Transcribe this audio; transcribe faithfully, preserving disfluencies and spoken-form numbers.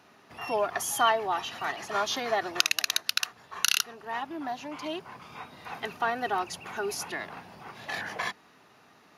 for a side wash harness, and I'll show you that a little later. You're going to grab your measuring tape and find the dog's pro sternum.